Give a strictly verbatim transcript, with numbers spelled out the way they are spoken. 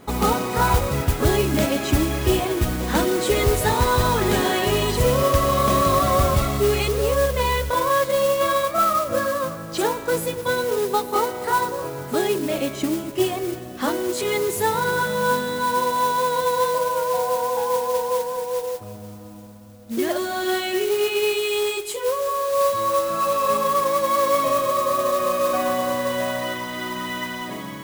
với mẹ trung kiên hằng truyền giáo lời Chúa. Nguyện như mẹ Maria mong ngơ cho con xin vâng và phó thác với mẹ trung kiên hằng truyền giáo lời Chúa.